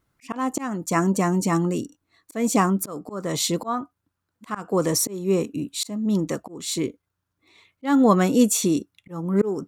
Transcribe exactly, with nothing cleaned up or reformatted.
沙拉酱讲讲讲理，分享走过的时光，踏过的岁月与生命的故事，让我们一起融入